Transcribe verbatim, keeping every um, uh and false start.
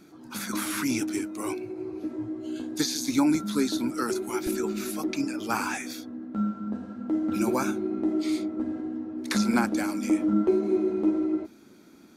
I feel free up here, bro. This is the only place on earth where I feel fucking alive. You know why? Because I'm not down there.